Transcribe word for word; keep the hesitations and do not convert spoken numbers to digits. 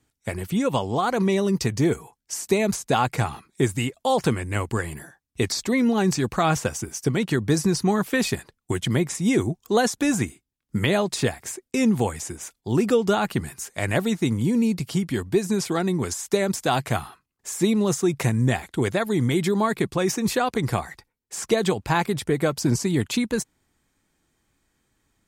And if you have a lot of mailing to do, Stamps dot com is the ultimate no-brainer. It streamlines your processes to make your business more efficient, which makes you less busy. Mail checks, invoices, legal documents, and everything you need to keep your business running with Stamps dot com. Seamlessly connect with every major marketplace and shopping cart. Schedule package pickups and see your cheapest...